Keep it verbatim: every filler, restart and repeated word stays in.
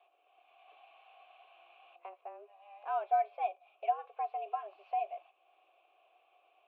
F M. Oh, it's already saved. You don't have to press any buttons to save it.